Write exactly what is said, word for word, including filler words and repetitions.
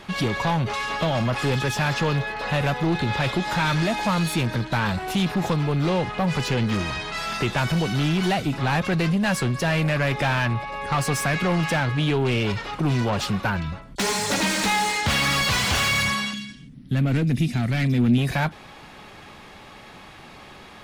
ที่เกี่ยวข้องต้องออกมาเตือนประชาชนให้รับรู้ถึงภัยคุกคามและความเสี่ยงต่างๆที่ผู้คนบนโลกต้องเผชิญอยู่ติดตามทั้งหมดนี้และอีกหลายประเด็นที่น่าสนใจในรายการข่าวสดสายตรงจาก วี โอ เอ กรุงวอชิงตันและมาเริ่มกันที่ข่าวแรกในวันนี้ครับ